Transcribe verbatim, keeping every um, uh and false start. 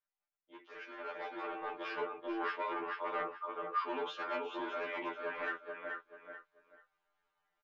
Иптәшләре атларыннан төшеп, уңышларын башлаган, шул ук сәгать зур хәлгә китерделәр.